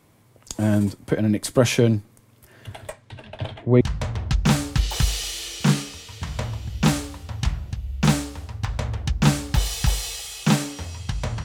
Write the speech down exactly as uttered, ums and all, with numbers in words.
and put in an expression. Wait.